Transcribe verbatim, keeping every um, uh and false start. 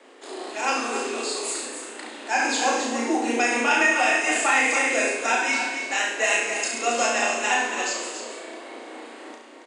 You have no philosophy. That is what people okay. My environment like if I find to establish that there is philosophy, that philosophy.